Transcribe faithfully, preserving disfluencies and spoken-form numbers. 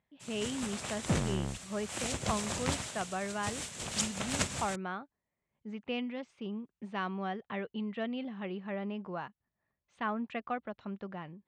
হেই miss কে হৈছে অংকুৰ ছবৰৱাল, বিভু শৰ্মা, জিতেন্দ্ৰ সিং জামৱাল আৰু ইন্দ্ৰনীল হৰিহৰনে গোৱা ছাউণ্ডট্ৰেকৰ প্ৰথমটো গান।